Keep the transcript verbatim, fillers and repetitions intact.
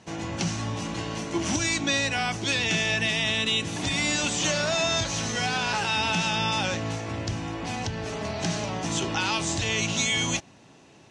We made our bed and it feels just right. So I'll stay here with